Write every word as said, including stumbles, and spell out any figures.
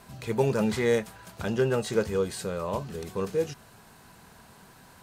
개봉 당시에 안전장치가 되어 있어요. 네, 이걸 빼주